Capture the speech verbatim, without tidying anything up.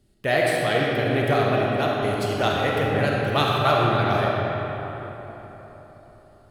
Tax file کرنے کا عمل اتنا پیچیدہ ہے کہ میرا دماغ خراب ہونے لگا ہے!